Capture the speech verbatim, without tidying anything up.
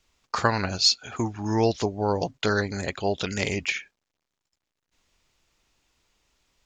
Cronus, who ruled the world during the Golden Age.